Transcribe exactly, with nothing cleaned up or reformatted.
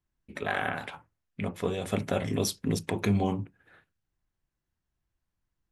Claro, no podía faltar los, los Pokémon.